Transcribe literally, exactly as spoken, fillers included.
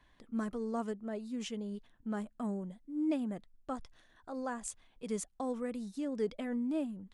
my beloved, my Eugenie, my own, name it, but, alas, it is already yielded ere named.